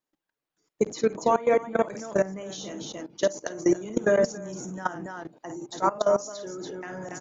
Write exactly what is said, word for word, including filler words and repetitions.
It required no explanation, just as the universe needs none as it travels through the endless